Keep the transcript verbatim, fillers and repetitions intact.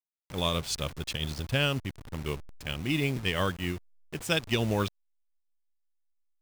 a lot of stuff that changes in town. People come to a town meeting, they argue. It's that Gilmore's